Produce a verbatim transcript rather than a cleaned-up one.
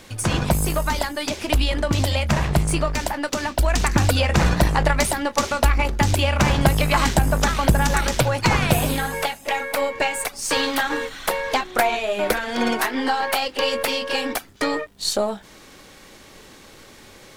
Sí, sigo bailando y escribiendo mis letras, sigo cantando con las puertas abiertas, atravesando por todas estas tierras y no hay que viajar tanto para encontrar la respuesta. Hey, no te preocupes si no te aprueban, cuando te critiquen tú sos